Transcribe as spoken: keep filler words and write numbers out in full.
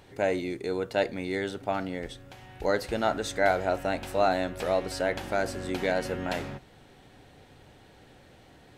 Pay you, it would take me years upon years. Words cannot describe how thankful I am for all the sacrifices you guys have made.